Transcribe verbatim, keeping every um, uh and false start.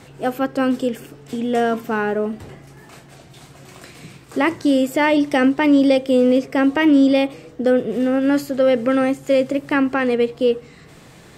e ho fatto anche il, il faro. La chiesa, il campanile, che nel campanile do, non so, dovrebbero essere tre campane perché